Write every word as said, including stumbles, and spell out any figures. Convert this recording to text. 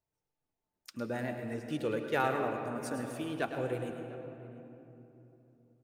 Va bene, nel titolo è chiaro, la rottamazione è finita, ora inizia.